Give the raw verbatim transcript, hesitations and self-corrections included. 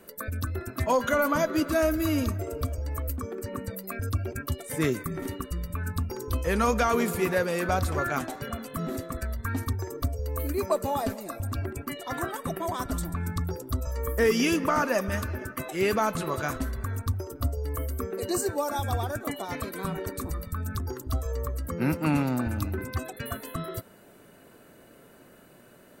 Okarama bidemi. Say, eno ga we feed them e ba to waka. Iri popo wa ni. Agona popo wa to. E yi gba dem e ba to waka. E disi bora ba waro to pa ke na to. Mm mm.